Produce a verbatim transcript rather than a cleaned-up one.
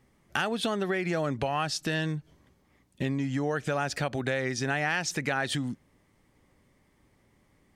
I was on the radio in Boston, in New York the last couple of days, and I asked the guys who